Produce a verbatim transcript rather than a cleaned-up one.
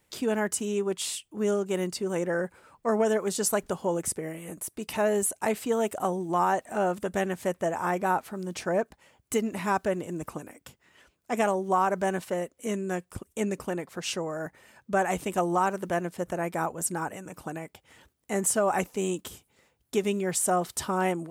Q N R T, which we'll get into later, or whether it was just like the whole experience, because I feel like a lot of the benefit that I got from the trip didn't happen in the clinic. I got a lot of benefit in the in the clinic for sure, but I think a lot of the benefit that I got was not in the clinic. And so I think giving yourself time